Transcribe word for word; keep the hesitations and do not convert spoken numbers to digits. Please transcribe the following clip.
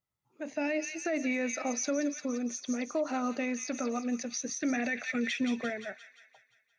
Mathias's ideas also influenced Michael Halliday's development of systematic functional grammar.